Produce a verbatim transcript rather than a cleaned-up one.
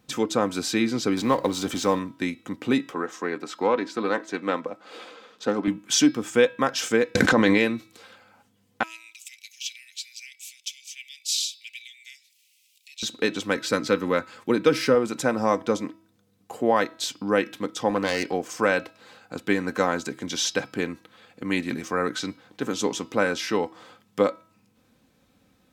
four times a season, so he's not as if he's on the complete periphery of the squad. He's still an active member, so he'll be super fit, match fit coming in. And the fact that Christian Eriksen's out for two or three months, maybe longer, it just it just makes sense everywhere. What it does show is that Ten Hag doesn't quite rate McTominay or Fred as being the guys that can just step in immediately for Eriksen. Different sorts of players, sure, but